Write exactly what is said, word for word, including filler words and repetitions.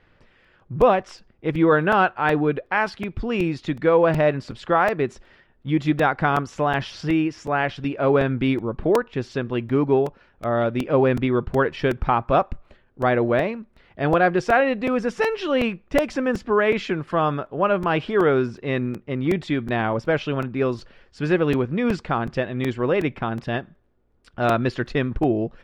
But if you are not, I would ask you please to go ahead and subscribe. It's youtube.com slash C slash the OMB report. Just simply Google uh, the O M B report. It should pop up right away. And what I've decided to do is essentially take some inspiration from one of my heroes in, in YouTube now, especially when it deals specifically with news content and news-related content, uh, Mister Tim Pool.